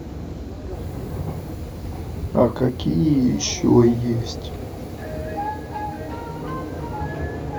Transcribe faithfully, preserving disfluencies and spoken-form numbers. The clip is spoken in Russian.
А какие еще есть?